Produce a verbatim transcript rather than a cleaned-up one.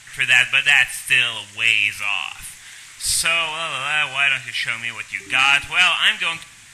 for that, but that's still a ways off. So, uh, why don't you show me what you got? Well, I'm going to